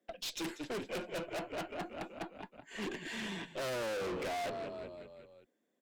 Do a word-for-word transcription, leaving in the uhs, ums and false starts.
Oh, God.